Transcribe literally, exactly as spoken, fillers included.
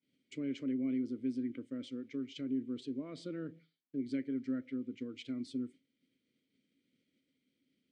twenty twenty-one, he was a visiting professor at Georgetown University Law Center and executive director of the Georgetown Center